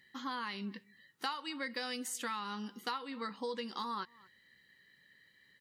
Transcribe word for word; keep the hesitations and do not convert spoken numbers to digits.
behind. Thought we were going strong, thought we were holding on.